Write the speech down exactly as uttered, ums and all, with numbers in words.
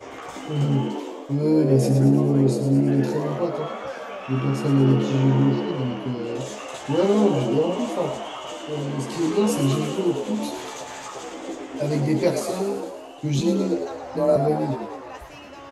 Mhm. Ouais, bah, ses animaux, ses animaux très bons potes, hein. Les personnes avec qui j'ai joué, donc euh, ouais, non, non, et en plus, enfin, euh, ce qui est bien, c'est que j'ai joué au foot avec des personnes que j'aimais dans la vraie vie.